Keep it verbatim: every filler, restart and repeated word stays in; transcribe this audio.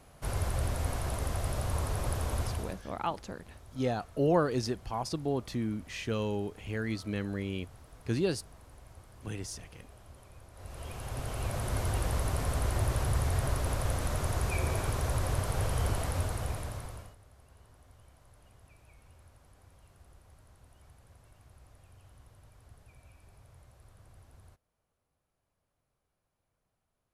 with or altered. Yeah, or is it possible to show Harry's memory? Because he has... Wait a second.